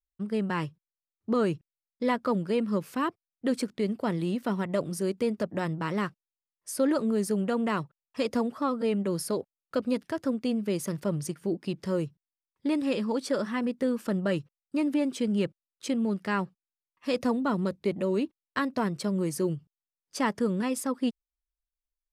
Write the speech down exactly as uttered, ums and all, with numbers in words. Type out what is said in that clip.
game bài. Bởi là cổng game hợp pháp, được trực tuyến quản lý và hoạt động dưới tên tập đoàn Bá Lạc. Số lượng người dùng đông đảo, hệ thống kho game đồ sộ, cập nhật các thông tin về sản phẩm dịch vụ kịp thời. Liên hệ hỗ trợ hai mươi tư phần bảy, nhân viên chuyên nghiệp, chuyên môn cao. Hệ thống bảo mật tuyệt đối, an toàn cho người dùng. Trả thưởng ngay sau khi